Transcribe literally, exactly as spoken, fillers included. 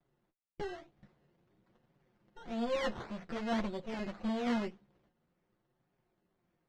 Нет, разговаривать надо хуёвый.